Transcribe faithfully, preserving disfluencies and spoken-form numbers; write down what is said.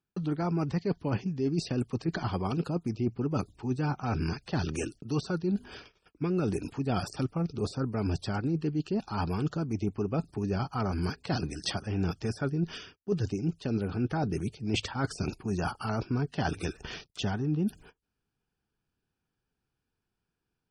दुर्गा मध्य के पहिल देवी शैलपुत्री का आह्वान का विधि पूर्वक पूजा आराधना कयल गेल। दोसर दिन मंगल दिन पूजा स्थल पर दोसर ब्रह्मचारिणी देवी के आह्वान का विधि पूर्वक पूजा आराधना कयल गेल छल। एहिना तेसर दिन बुध दिन चंद्रघंटा देवी के निष्ठाक संग पूजा आराधना कयल गेल। चारिम दिन